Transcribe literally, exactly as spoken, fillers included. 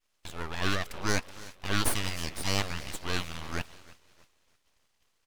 So how you have to work, how you see the exam is where you